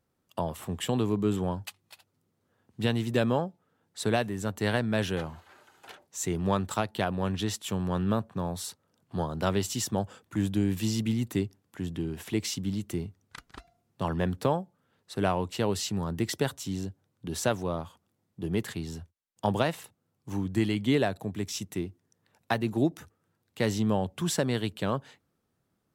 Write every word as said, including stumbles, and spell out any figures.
en fonction de vos besoins. Bien évidemment, cela a des intérêts majeurs. C'est moins de tracas, moins de gestion, moins de maintenance, moins d'investissement, plus de visibilité, plus de flexibilité. Dans le même temps, cela requiert aussi moins d'expertise, de savoir, de maîtrise. En bref, vous déléguez la complexité à des groupes quasiment tous américains